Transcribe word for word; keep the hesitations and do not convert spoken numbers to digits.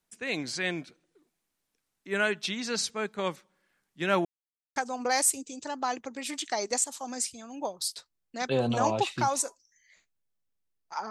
things. And, you know, Jesus spoke of, you know, Candomblé assim tem trabalho para prejudicar. E dessa forma assim eu não gosto, né? É, não, não por causa... Que...